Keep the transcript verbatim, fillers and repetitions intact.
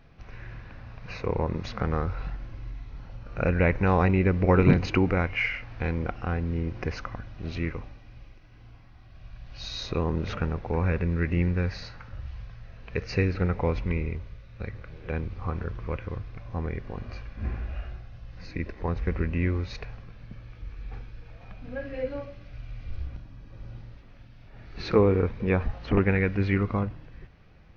So I'm just gonna uh, right now I need a Borderlands two badge and I need this card, zero. So I'm just gonna go ahead and redeem this. It says it's gonna cost me like ten, one hundred, whatever, how many points. See, the points get reduced. So uh, yeah, so we're gonna get the zero card.